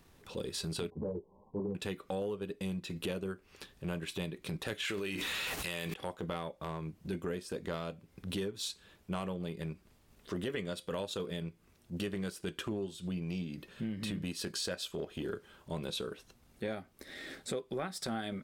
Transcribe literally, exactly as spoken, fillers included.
place. And so today we're going to take all of it in together and understand it contextually and talk about um, the grace that God gives, not only in forgiving us, but also in giving us the tools we need mm-hmm. to be successful here on this earth. Yeah. So last time